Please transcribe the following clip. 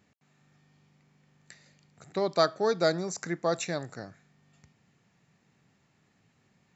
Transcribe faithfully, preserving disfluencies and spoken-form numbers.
кто такой даниил скрипаченко